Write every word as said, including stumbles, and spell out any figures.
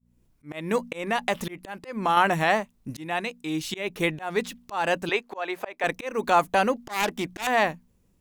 ਮੈਨੂੰ ਇਨ੍ਹਾਂ ਐਥਲੀਟਾਂ 'ਤੇ ਮਾਣ ਹੈ ਜਿਨ੍ਹਾਂ ਨੇ ਏਸ਼ੀਆਈ ਖੇਡਾਂ ਵਿੱਚ ਭਾਰਤ ਲਈ ਕੁਆਲੀਫਾਈ ਕਰਕੇ ਰੁਕਾਵਟਾਂ ਨੂੰ ਪਾਰ ਕੀਤਾ ਹੈ।